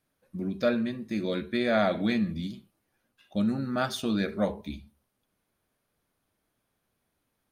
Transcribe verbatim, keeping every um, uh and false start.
Brutalmente golpea a Wendy con un mazo de Rocky.